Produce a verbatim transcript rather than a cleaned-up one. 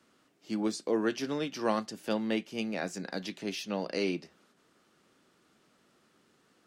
He was originally drawn to filmmaking as an educational aid.